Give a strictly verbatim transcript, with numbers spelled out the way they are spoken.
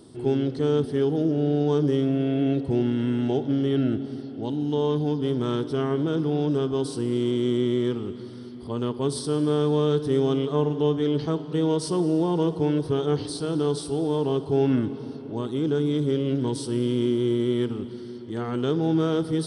منكم كافر ومنكم مؤمن والله بما تعملون بصير. خلق السماوات والأرض بالحق وصوركم فأحسن صوركم وإليه المصير. يعلم ما في